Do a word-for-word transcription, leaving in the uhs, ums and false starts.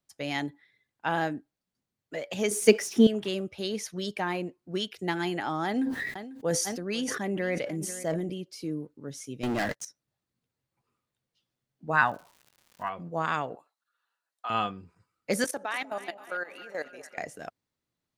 span. Um, his sixteen game pace week nine, week nine on was three hundred seventy-two receiving yards. Wow. Wow. Wow. Um, Is this a buy moment for either of these guys, though?